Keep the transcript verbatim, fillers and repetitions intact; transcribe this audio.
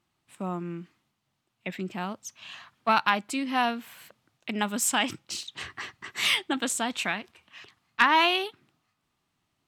from everything else. But I do have another side, another sidetrack. I